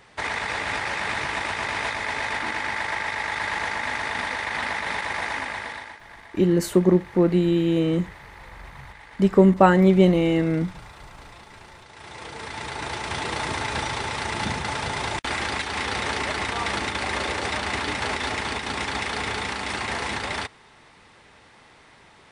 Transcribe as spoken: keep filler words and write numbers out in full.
Il suo gruppo di di compagni viene